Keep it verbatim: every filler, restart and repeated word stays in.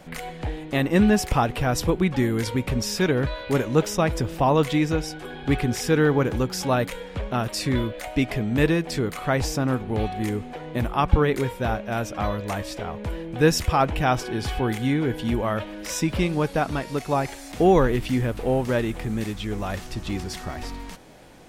And in this podcast, what we do is we consider what it looks like to follow Jesus. We consider what it looks like uh, to be committed to a Christ-centered worldview and operate with that as our lifestyle. This podcast is for you if you are seeking what that might look like, or if you have already committed your life to Jesus Christ.